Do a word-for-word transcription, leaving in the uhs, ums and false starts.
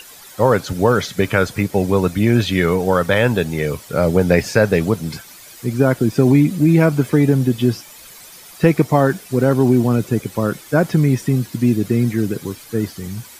Or it's worse because people will abuse you or abandon you uh, when they said they wouldn't. Exactly. So we, we have the freedom to just take apart whatever we want to take apart. That to me seems to be the danger that we're facing.